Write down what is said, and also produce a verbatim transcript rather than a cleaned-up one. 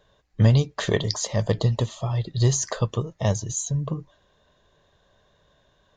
Many critics have identified this couple as a symbol